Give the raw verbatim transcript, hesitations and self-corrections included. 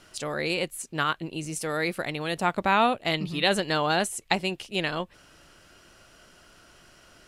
story. It's not an easy story for anyone to talk about, and mm-hmm. he doesn't know us. I think, you know,